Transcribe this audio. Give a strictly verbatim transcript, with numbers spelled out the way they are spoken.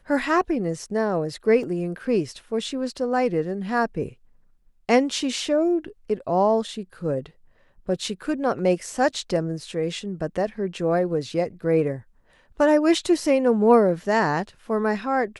Her happiness now was greatly increased, for she was delighted and happy, and she showed it all she could. But she could not make such demonstration but that her joy was yet greater. But I wish to say no more of that, for my heart